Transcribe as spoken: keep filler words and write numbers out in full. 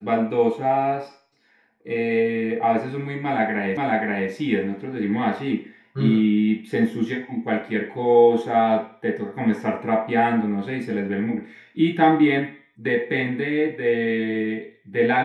baldosas eh, a veces son muy malagrade- malagradecidas, nosotros decimos así, Mm. y se ensucian con cualquier cosa, te toca como estar trapeando, no sé, y se les ve el mugre. Y también depende de, del